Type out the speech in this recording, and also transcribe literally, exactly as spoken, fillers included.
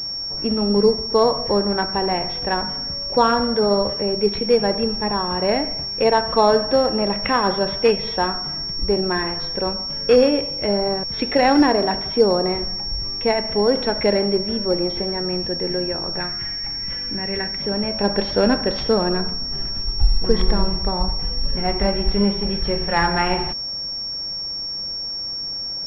in un gruppo o in una palestra. Quando eh, decideva di imparare era accolto nella casa stessa del maestro e eh, si crea una relazione che è poi ciò che rende vivo l'insegnamento dello yoga, una relazione tra persona a persona. Questo è un po'. Nella tradizione si dice fra maestro